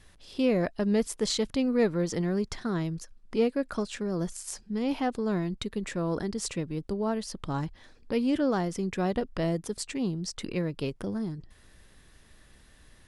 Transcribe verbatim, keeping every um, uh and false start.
Here, amidst the shifting rivers in early times, the agriculturalists may have learned to control and distribute the water supply by utilizing dried-up beds of streams to irrigate the land.